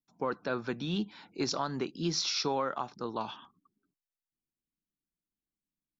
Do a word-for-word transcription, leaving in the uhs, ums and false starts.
Portavadie is on the east shore of the lough.